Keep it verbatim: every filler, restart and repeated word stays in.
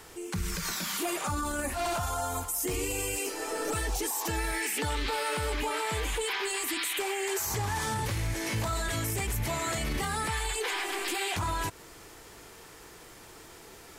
K R O C, Rochester's number one hit music station, one oh six point nine K R